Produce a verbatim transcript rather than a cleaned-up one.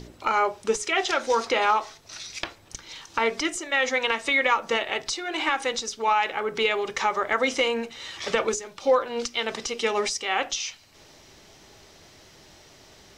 uh, the sketch I've worked out, I did some measuring and I figured out that at two and a half inches wide I would be able to cover everything that was important in a particular sketch.